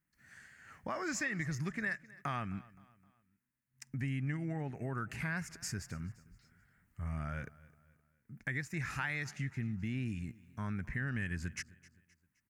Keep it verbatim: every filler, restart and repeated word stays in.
Well, I was just saying, because looking at um, the New World Order caste system, uh, I guess the highest you can be on the pyramid is a tr-